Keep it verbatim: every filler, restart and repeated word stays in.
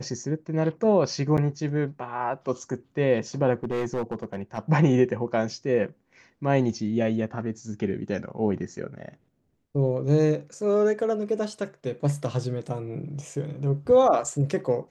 しするってなると、よん、ごにちぶんバーっと作って、しばらく冷蔵庫とかにタッパーに入れて保管して、毎日いやいや食べ続けるみたいなの多いですよね。そうで、それから抜け出したくてパスタ始めたんですよね。で、僕はその結構